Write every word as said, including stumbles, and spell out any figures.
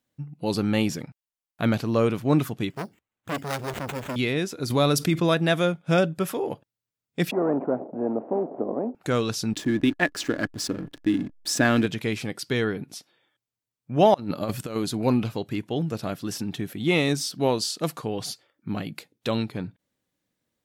was amazing. I met a load of wonderful people, people I've listened to for years, as well as people I'd never heard before. If you're interested in the full story, go listen to the extra episode, the Sound Education Experience. One of those wonderful people that I've listened to for years was, of course, Mike Duncan.